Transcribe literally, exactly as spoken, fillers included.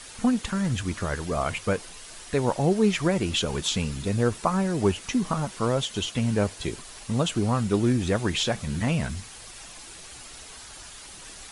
Twenty times we tried to rush, but they were always ready, so it seemed, and their fire was too hot for us to stand up to, unless we wanted to lose every second man.